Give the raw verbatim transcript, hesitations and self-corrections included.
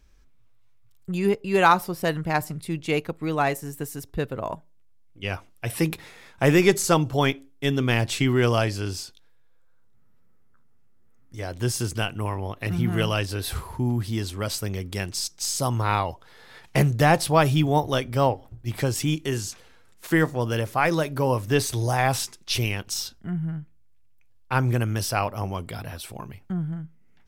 You you had also said in passing too, Jacob realizes this is pivotal. Yeah, I think I think at some point in the match he realizes, yeah, this is not normal, and mm-hmm. he realizes who he is wrestling against somehow, and that's why he won't let go, because he is fearful that if I let go of this last chance, mm-hmm. I'm gonna miss out on what God has for me. Mm-hmm.